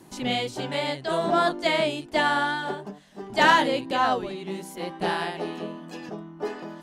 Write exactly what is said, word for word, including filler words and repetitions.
しめしめと思っていた誰かを許せたり